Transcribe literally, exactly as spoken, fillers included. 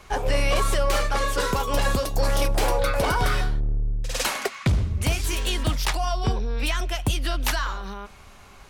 А ты весело танцуй под музыку хип-хоп. Дети идут в школу, пьянка идет в зал.